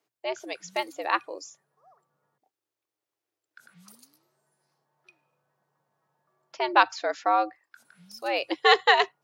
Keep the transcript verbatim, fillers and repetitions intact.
There's some expensive apples. Ten bucks for a frog. Sweet.